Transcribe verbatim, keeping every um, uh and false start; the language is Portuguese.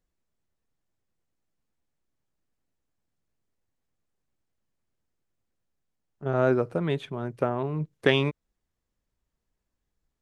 Ah, exatamente, mano. Então, tem